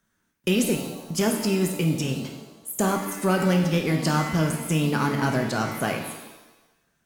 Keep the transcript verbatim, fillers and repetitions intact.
Easy. Just use Indeed. Stop struggling to get your job post seen on other job sites.